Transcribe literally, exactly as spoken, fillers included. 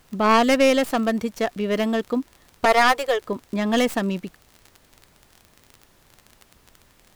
ബാലവേല സംബന്ധിച്ച വിവരങ്ങൾക്കും പരാതികൾക്കും ഞങ്ങളെ സമീപിക്കൂ.